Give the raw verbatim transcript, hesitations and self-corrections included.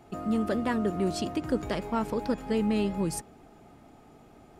nhưng vẫn đang được điều trị tích cực tại khoa phẫu thuật gây mê hồi sức.